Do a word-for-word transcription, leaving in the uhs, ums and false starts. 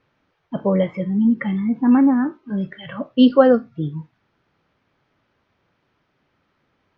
La población dominicana de Samaná lo declaró hijo adoptivo.